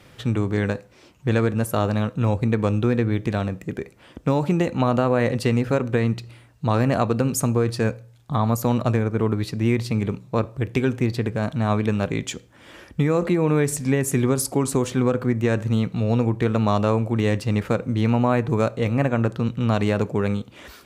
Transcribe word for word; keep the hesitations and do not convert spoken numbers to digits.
ലക്ഷം രൂപയുടെ വില വരുന്ന സാധനങ്ങൾ നോഹിൻ്റെ ബന്ധുവിൻ്റെ വീട്ടിലാണ് എത്തിയത്. നോഹിൻ്റെ മാതാവായ ജെന്നിഫർ ബ്രൈൻറ്റ് മകന് അബദ്ധം സംഭവിച്ച ആമസോൺ അധികൃതരോട് വിശദീകരിച്ചെങ്കിലും അവർ പെട്ടികൾ തിരിച്ചെടുക്കാനാവില്ലെന്ന് അറിയിച്ചു. ന്യൂയോർക്ക് യൂണിവേഴ്സിറ്റിയിലെ സിൽവർ സ്കൂൾ സോഷ്യൽ വർക്ക് വിദ്യാർത്ഥിനിയും മൂന്ന് കുട്ടികളുടെ മാതാവും കൂടിയായ ജെന്നിഫർ ഭീമമായ തുക എങ്ങനെ കണ്ടെത്തുമെന്നറിയാതെ കുഴങ്ങി.